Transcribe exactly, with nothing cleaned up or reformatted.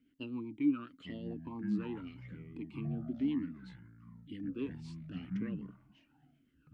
only do not call upon Zadok, the king of the demons, in this thy trouble.